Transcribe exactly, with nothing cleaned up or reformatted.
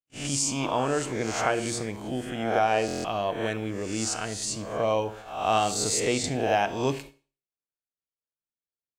P C owners, we're going to try to do something cool for you guys uh, when we release I M C Pro, um, so stay tuned to that. Look